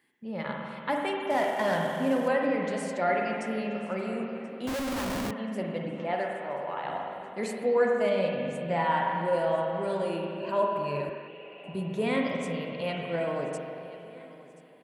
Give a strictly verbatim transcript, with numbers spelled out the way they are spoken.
Yeah. I think that, um, you know, whether you're just starting a team or you even have teams that have been together for a while, there's four things that will really help you begin a team and grow a team.